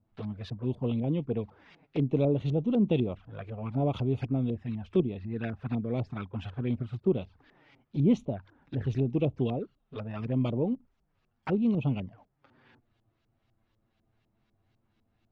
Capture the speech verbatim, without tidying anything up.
en el que se produjo el engaño, pero entre la legislatura anterior, en la que gobernaba Javier Fernández en Asturias y era Fernando Lastra el consejero de Infraestructuras, y esta legislatura actual, la de Adrián Barbón, alguien nos ha engañado.